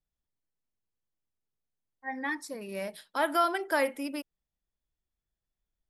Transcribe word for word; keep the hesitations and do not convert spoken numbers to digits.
करना चाहिए और गवर्नमेंट करती भी।